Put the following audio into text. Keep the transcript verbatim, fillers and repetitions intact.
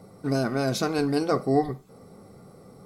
med, med sådan en mindre gruppe.